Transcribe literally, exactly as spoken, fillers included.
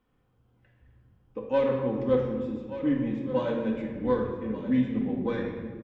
The article references previous biometric work in a reasonable way.